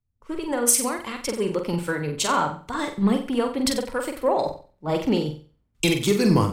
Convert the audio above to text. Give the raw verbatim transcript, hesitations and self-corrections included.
including those who aren't actively looking for a new job, but might be open to the perfect role, like me. In a given month,